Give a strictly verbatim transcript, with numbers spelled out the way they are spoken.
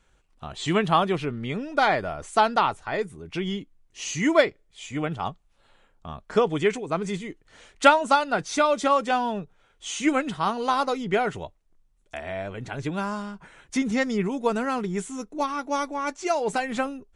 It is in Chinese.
啊，徐文长就是明代的三大才子之一，徐渭、徐文长。啊，科普结束，咱们继续。张三呢，悄悄将徐文长拉到一边说：“哎，文长兄啊，今天你如果能让李四呱呱呱叫三声，